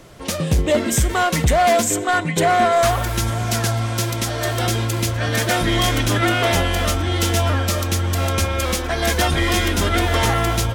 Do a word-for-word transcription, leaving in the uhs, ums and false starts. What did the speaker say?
Baby, suma mi jo, suma mi jo.